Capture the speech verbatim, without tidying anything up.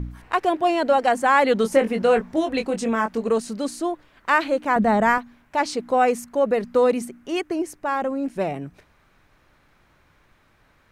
A campanha do agasalho do servidor público de Mato Grosso do Sul arrecadará cachecóis, cobertores, itens para o inverno.